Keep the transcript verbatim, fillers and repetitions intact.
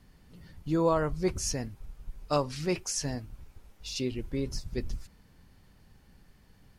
“You are a vixen, a vixen!” she repeats with feeling.